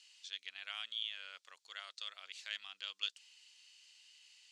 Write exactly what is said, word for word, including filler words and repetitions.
že generální prokurátor Avichaj Mandelblit